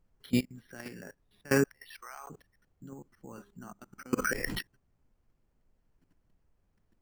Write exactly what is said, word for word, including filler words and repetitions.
Kim sailor, so this route north was not appropriate.